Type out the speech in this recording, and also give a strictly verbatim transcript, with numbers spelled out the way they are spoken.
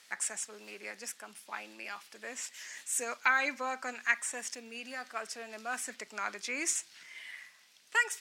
Accessible Media. Just come find me after this. So I work on access to media, culture, and immersive technologies. Thanks.